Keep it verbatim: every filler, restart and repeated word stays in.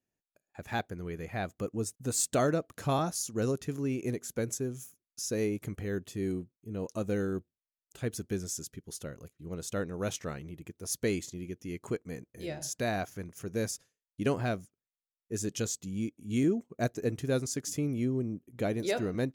have happened the way they have. But was the startup costs relatively inexpensive, say, compared to, you know, other types of businesses people start? Like, you want to start in a restaurant, you need to get the space, you need to get the equipment and yeah. staff. And for this, you don't have, is it just you, you at the, in two thousand sixteen, you and guidance yep. through a ment-